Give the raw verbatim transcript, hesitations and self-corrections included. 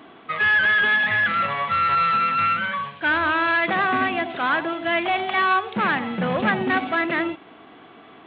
കാടായ കാടുകളെല്ലാം കണ്ടു വന്നപ്പന